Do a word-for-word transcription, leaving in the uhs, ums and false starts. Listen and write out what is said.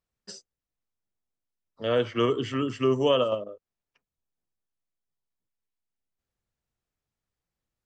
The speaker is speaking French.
Ouais, je le, je, je le vois là.